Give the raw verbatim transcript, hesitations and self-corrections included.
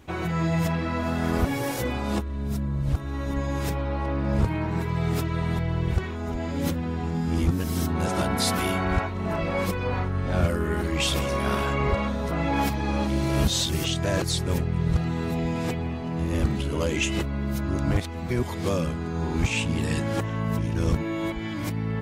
Staatsnood en beleid met heel gebouw hoe zie je dat?